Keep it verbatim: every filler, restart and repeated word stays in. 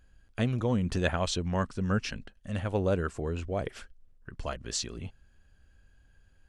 "I am going to the house of Mark the merchant, and have a letter for his wife," replied Vasily.